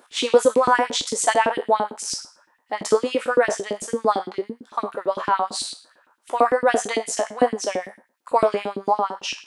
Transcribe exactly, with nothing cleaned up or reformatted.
She was obliged to set out at once, and to leave her residence in London, Hunkerville House, for her residence at Windsor, Corleone Lodge.